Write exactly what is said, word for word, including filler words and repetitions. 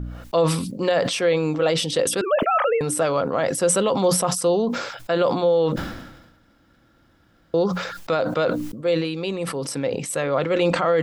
of nurturing relationships with and so on, right? So it's a lot more subtle, a lot more but but really meaningful to me. So I'd really encourage